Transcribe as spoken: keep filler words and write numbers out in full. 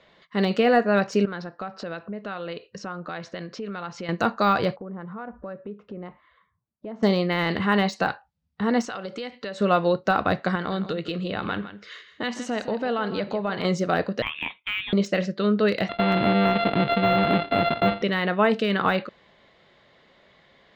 Hänen keltävät silmänsä katsoivat metallisankaisten silmälasien takaa, ja kun hän harppoi pitkine jäsenineen, hänestä, hänessä oli tiettyä sulavuutta, vaikka hän ontuikin hieman. Näistä sai ovelan ja kovan ensivaikutelman. Ministeristä tuntui, että näinä vaikeina aikoina